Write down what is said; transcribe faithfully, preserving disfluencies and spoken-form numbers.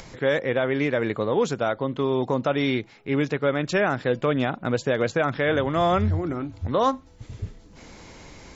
erabili erabiliko dugu, eta kontu kontari ibilteko hementxe, Angel Toña, besteak beste, Angel, egunon? Egunon. Ondo?